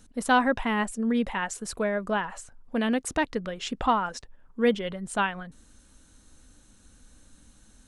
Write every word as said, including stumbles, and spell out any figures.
They saw her pass and repass the square of glass, when unexpectedly she paused, rigid and silent.